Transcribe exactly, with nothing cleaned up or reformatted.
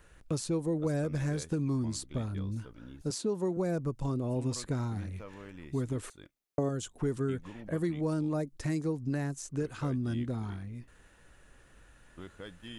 A silver web has the moon spun, a silver web upon all the sky, where the stars quiver, every one like tangled gnats that hum and die.